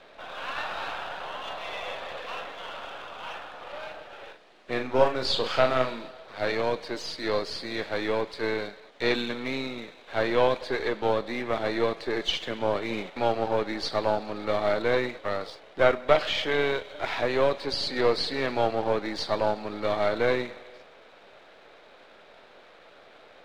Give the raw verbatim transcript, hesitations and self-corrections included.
عنوان سخنم حیات سیاسی، حیات علمی، حیات عبادی و حیات اجتماعی امام هادی سلام الله علیه است. در بخش حیات سیاسی امام هادی سلام الله علیه